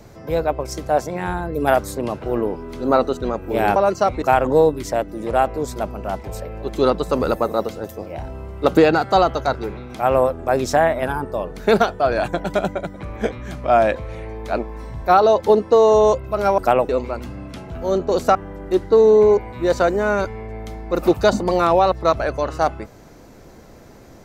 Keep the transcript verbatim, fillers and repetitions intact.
Dia kapasitasnya lima ratus lima puluh. lima ratus lima puluh. Ya, kempalan sapi. Kargo bisa tujuh ratus sampai delapan ratus ekor. tujuh ratus sampai delapan ratus ekor. Ya. Lebih enak tol atau kargo? Kalau bagi saya enak tol. Enak tol ya. Baik. Kan kalau untuk pengawal kalau untuk sapi itu biasanya bertugas mengawal berapa ekor sapi?